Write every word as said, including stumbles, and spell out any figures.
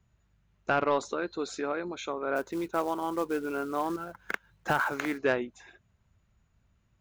در راستای توصیه‌های مشاورتی می توان آن را بدون نام تحویل دهید.